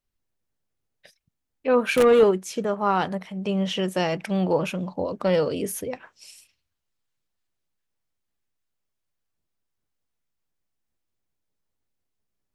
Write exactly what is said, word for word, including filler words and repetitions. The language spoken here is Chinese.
要说有趣的话，那肯定是在中国生活更有意思呀。